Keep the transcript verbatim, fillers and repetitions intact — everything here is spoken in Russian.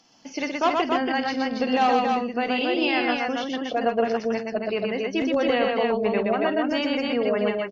Средства предназначены для удовлетворения насущных продовольственных потребностей более полумиллиона людей в регионе.